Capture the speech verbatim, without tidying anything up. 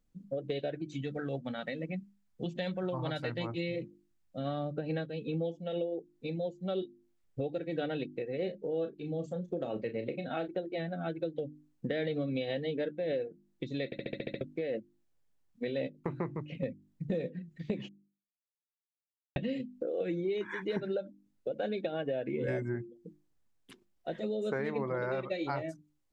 और बेकार की चीजों पर लोग बना रहे हैं, लेकिन उस टाइम पर लोग बहुत बनाते सही थे बात। कि अ, कहीं ना कहीं इमोशनल इमोशनल होकर के गाना लिखते थे और इमोशंस को डालते थे। लेकिन आजकल क्या है ना, आजकल तो डैडी मम्मी है नहीं घर पे, पिछले के मिले तो ये चीजें मतलब पता नहीं कहाँ जा रही है जी यार। जी। अच्छा वो बस सही लेकिन बोला थोड़ी देर यार का ही है। आज।